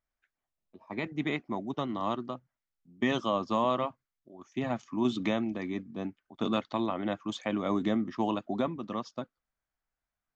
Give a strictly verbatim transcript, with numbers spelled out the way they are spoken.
الحاجات دي بقت موجودة النهاردة بغزارة، وفيها فلوس جامدة جدا، وتقدر تطلع منها فلوس حلوة أوي جنب شغلك وجنب دراستك.